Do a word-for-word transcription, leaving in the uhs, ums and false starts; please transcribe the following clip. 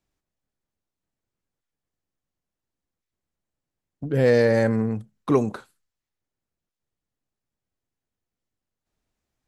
Ehm, Clunk.